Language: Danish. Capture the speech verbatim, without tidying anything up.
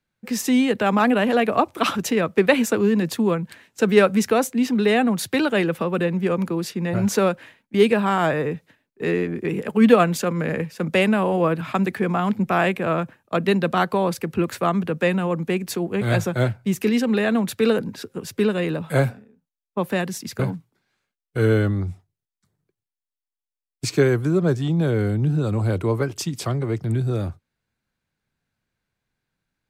Jeg kan sige, at der er mange, der heller ikke er opdraget til at bevæge sig ude i naturen. Så vi, er, vi skal også ligesom lære nogle spilleregler for, hvordan vi omgås hinanden, ja. Så vi ikke har øh, øh, rytteren, som, øh, som bander over ham, der kører mountainbike, og, og den, der bare går og skal plukke svampe, der bander over dem begge to. Ikke? Ja, altså, ja. Vi skal ligesom lære nogle spille, spilleregler ja. for at færdes i skoven. Ja. Øhm. Vi skal videre med dine øh, nyheder nu her. Du har valgt ti tankevækkende nyheder.